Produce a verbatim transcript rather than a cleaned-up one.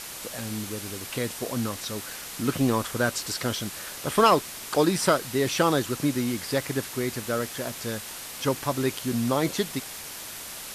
and whether they were cared for or not. So looking out for that discussion. But for now, Xolisa Deashana is with me, the Executive Creative Director at uh, Joe Public United. The